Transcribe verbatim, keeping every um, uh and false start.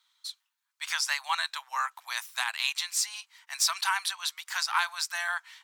because they wanted to work with that agency, and sometimes it was because I was there,